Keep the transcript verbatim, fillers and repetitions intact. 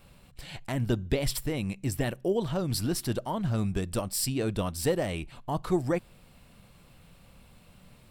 And the best thing is that all homes listed on homebid dot co dot za are correct.